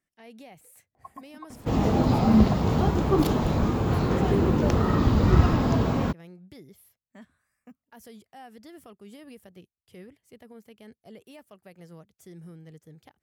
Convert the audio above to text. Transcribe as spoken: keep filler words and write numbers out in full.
I guess. Men jag måste... Det var en beef. Alltså överdriver folk och ljuger för att det är kul, citationstecken, eller är folk verkligen så hårt team hund eller team katt?